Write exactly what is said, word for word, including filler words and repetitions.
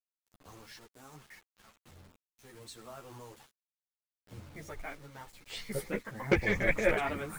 Almost shut down. Triggering survival mode. He's like, I'm the Master Chief. Like, out of his